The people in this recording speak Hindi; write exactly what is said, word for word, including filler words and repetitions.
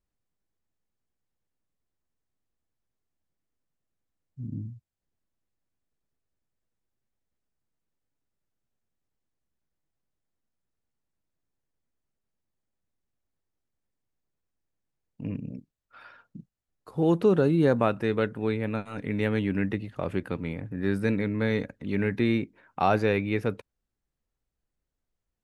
हम्म। हम्म। हो तो रही है बातें, बट वही है ना, इंडिया में यूनिटी की काफ़ी कमी है। जिस दिन इनमें यूनिटी आ जाएगी, ये सब